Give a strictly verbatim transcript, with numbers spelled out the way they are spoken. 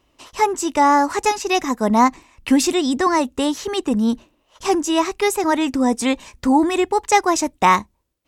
현지가 화장실에 가거나 교실을 이동할 때 힘이 드니 현지의 학교 생활을 도와줄 도우미를 뽑자고 하셨다.